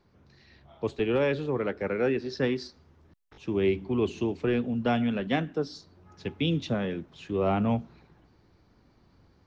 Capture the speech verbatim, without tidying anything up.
Posterior a eso, sobre la carrera dieciséis, su vehículo sufre un daño en las llantas, se pincha, el ciudadano